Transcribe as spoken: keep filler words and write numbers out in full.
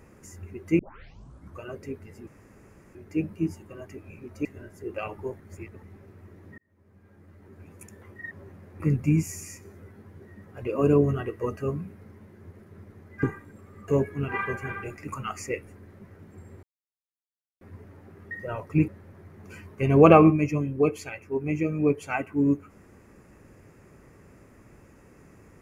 If you take, you cannot take this. If you take this, you cannot take. If you take, you cannot say that I'll go zero. And this, and the other one at the bottom, top one at the bottom, then click on accept. Then I'll click. Then what are we measuring? Website. We're measuring website. We'll